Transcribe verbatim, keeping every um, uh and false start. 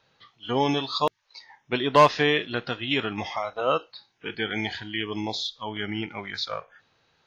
لون الخط، بالإضافة لتغيير المحاذاة، بقدر إني أخليه بالنص أو يمين أو يسار.